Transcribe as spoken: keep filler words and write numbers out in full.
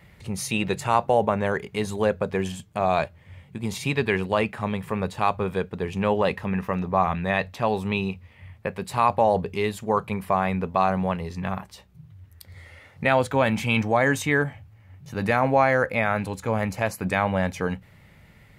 You can see the top bulb on there is lit, but there's uh, you can see that there's light coming from the top of it, but there's no light coming from the bottom. That tells me that the top bulb is working fine, the bottom one is not. Now let's go ahead and change wires here to the down wire, and let's go ahead and test the down lantern.